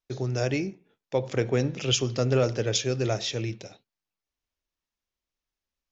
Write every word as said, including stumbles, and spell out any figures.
Secundari poc freqüent resultant de l'alteració de la scheelita.